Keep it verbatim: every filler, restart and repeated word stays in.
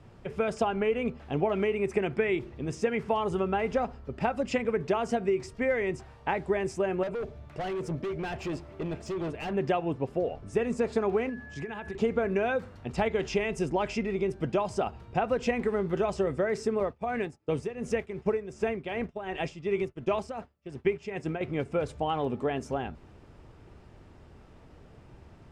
First time meeting, and what a meeting it's going to be in the semi-finals of a major. But Pavlyuchenkova does have the experience at Grand Slam level, playing in some big matches in the singles and the doubles before. Zedincek's going to win. She's going to have to keep her nerve and take her chances like she did against Badosa. Pavlyuchenkova and Badosa are very similar opponents, so if Zedincek can put in the same game plan as she did against Badosa, she has a big chance of making her first final of a Grand Slam.